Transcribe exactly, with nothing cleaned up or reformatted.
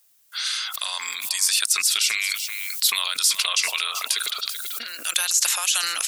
ähm, die sich jetzt inzwischen zu einer rein disziplinarischen Rolle entwickelt hat. Und du hattest davor schon